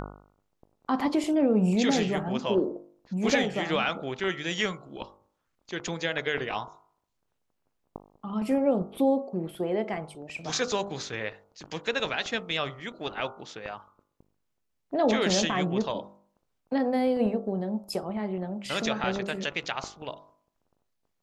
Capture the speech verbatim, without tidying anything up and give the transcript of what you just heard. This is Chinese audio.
啊，它就是那种鱼的就是鱼骨头，软骨，鱼的不是鱼软骨。软骨，就是鱼的硬骨，就中间那根梁。啊，就是那种嘬骨髓的感觉是吧？不是做骨髓，这不跟那个完全不一样。鱼骨哪有骨髓啊？那我只能就是吃鱼把鱼骨，骨头，那那个鱼骨能嚼下去能能吃吗？嚼下去，但还是只直接被炸酥了。